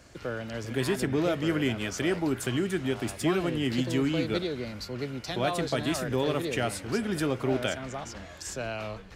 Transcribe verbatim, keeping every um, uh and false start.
В газете было объявление: требуются люди для тестирования видеоигр. Платим по десять долларов в час. Выглядело круто.